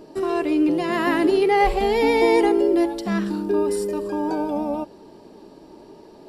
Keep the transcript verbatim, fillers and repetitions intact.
Har englen i det herrende tack och stå.